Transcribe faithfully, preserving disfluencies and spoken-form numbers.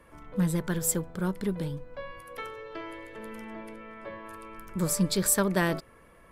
mas é para o seu próprio bem. Vou sentir saudade